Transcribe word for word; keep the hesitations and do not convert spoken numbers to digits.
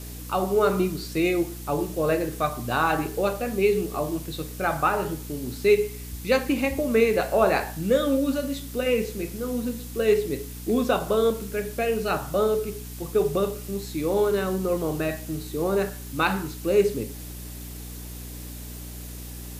algum amigo seu, algum colega de faculdade ou até mesmo alguma pessoa que trabalha junto com você já te recomenda, olha, não usa displacement, não usa displacement, usa bump, prefere usar bump, porque o bump funciona, o normal map funciona, mais displacement.